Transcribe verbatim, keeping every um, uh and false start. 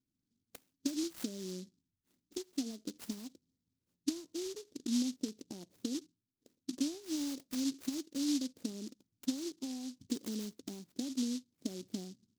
Let me show you. Just select the top. Now in this message option, go ahead and type in the prompt, turn off the N S F W filter.